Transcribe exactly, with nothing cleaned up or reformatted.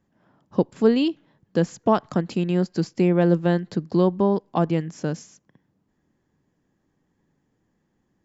hopefully the sport continues to stay relevant to global audiences